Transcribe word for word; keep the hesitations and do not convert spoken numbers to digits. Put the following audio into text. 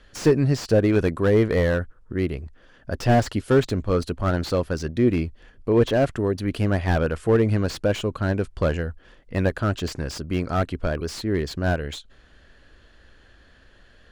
sit in his study with a grave air, reading, a task he first imposed upon himself as a duty, but which afterwards became a habit, affording him a special kind of pleasure and a consciousness of being occupied with serious matters.